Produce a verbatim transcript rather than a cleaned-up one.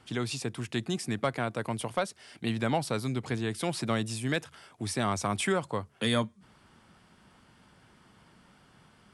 qu'il a aussi cette touche technique. Ce n'est pas qu'un attaquant de surface, mais évidemment, sa zone de prédilection, c'est dans les dix-huit mètres où c'est un, c'est un tueur, quoi. Et en...